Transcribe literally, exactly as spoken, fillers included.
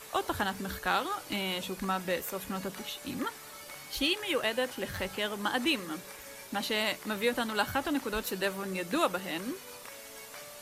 עוד תחנת מחקר שהוקמה בסוף שנות ה-תשעים, שהיא מיועדת לחקר מאדים, מה שמביא אותנו לאחת הנקודות שדבון ידוע בהן,